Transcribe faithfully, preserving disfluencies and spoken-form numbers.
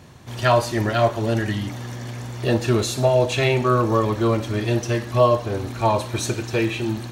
calcium or alkalinity into a small chamber where it will go into an intake pump and cause precipitation.